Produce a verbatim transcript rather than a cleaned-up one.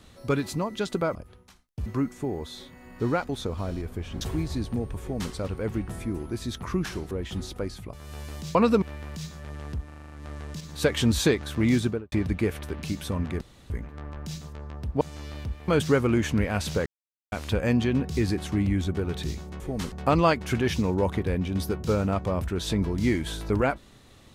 But it's not just about brute force. The R A P also highly efficient, squeezes more performance out of every fuel. This is crucial for Asian spaceflight. One of them. Section six, reusability of the gift that keeps on giving. One of the most revolutionary aspects of the Raptor engine is its reusability. Unlike traditional rocket engines that burn up after a single use, the Raptor